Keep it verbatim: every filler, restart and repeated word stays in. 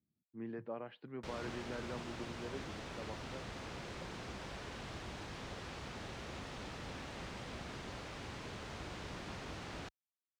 Millet araştırmıyor bari bir nereden bulduğumuz nereye gittik tabakta.